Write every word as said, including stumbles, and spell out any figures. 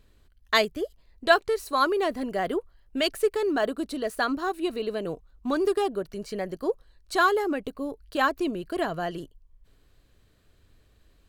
అయితే, డాక్టర్ స్వామినాథన్ గారు మెక్సికన్ మరుగుజ్జుల సంభావ్య విలువను ముందుగా గుర్తించినందుకు చాలా మటుకు ఖ్యాతి మీకు రావాలి.